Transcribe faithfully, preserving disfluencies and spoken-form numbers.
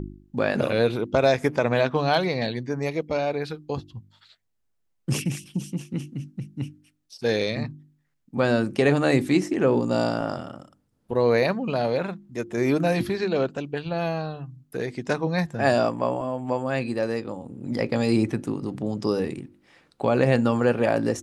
Para Bueno, ver, para desquitármela con alguien, alguien tenía que pagar ese costo. Sí, bueno, ¿quieres una difícil o una... probémosla, a ver. Ya te di una difícil, a ver, tal vez la te desquitas con esta. Eh, vamos, vamos a quitarte con, ya que me dijiste tu, tu punto débil. ¿Cuál es el nombre real de